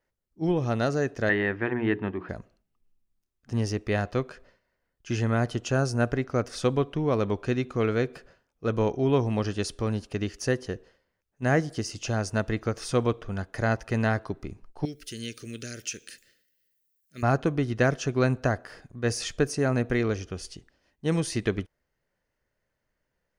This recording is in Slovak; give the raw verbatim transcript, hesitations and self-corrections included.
Úloha na zajtra je veľmi jednoduchá. Dnes je piatok, čiže máte čas napríklad v sobotu alebo kedykoľvek, lebo úlohu môžete splniť kedy chcete. Nájdite si čas napríklad v sobotu na krátke nákupy. Kúpte niekomu darček. Má to byť darček len tak, bez špeciálnej príležitosti. Nemusí to byť